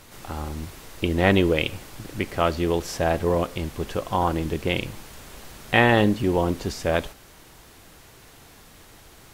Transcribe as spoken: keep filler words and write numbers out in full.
um, in any way, because you will set raw input to on in the game. And you want to set